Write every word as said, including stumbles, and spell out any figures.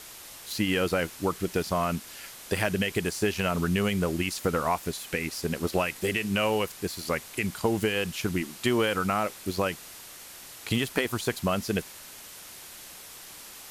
C E Os I've worked with this on, they had to make a decision on renewing the lease for their office space. And it was like, they didn't know if this was like in COVID, should we do it or not? It was like, can you just pay for six months and it